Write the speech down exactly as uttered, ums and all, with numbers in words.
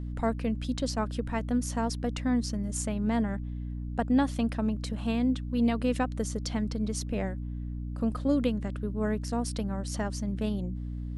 Parker and Peters occupied themselves by turns in the same manner, but nothing coming to hand, we now gave up this attempt in despair, concluding that we were exhausting ourselves in vain.